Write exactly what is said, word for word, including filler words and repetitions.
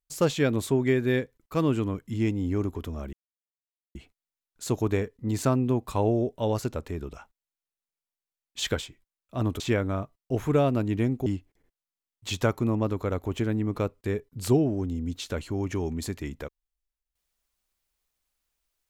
スタシアの送迎で彼女の家に寄ることがあり、そこで二三度顔を合わせた程度だ。しかしあの時シアがオフラーナに連行し、自宅の窓からこちらに向かって憎悪に満ちた表情を見せていた。